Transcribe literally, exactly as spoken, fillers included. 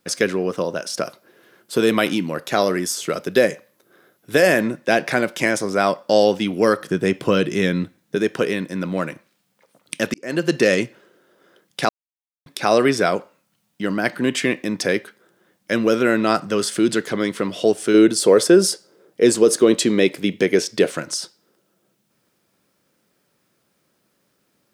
schedule with all that stuff. So they might eat more calories throughout the day. Then that kind of cancels out all the work that they put in that they put in in the morning. At the end of the day, cal- calories out, your macronutrient intake, and whether or not those foods are coming from whole food sources is what's going to make the biggest difference.